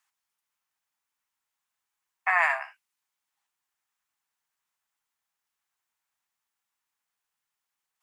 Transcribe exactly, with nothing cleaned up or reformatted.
อ่า